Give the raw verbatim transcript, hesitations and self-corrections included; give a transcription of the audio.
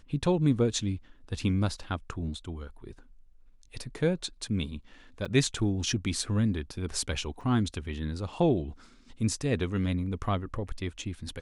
He told me virtually that he must have tools to work with. It occurred to me that this tool should be surrendered to the Special Crimes Division as a whole, instead of remaining the private property of Chief Inspector